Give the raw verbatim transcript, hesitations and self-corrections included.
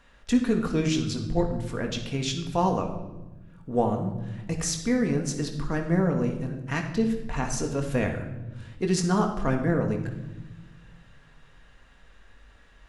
Two conclusions important for education follow. One, experience is primarily an active-passive affair. It is not primarily